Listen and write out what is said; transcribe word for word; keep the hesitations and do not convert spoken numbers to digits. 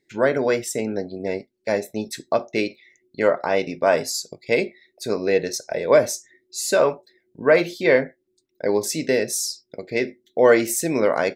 right away saying that you guys need to update your iDevice, okay, to the latest iOS. So right here, I will see this, okay, or a similar icon